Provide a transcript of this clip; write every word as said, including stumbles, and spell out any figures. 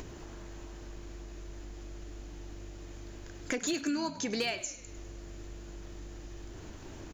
Какие кнопки, блядь?